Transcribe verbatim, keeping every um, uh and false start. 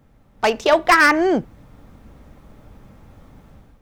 ไปเที่ยวกัน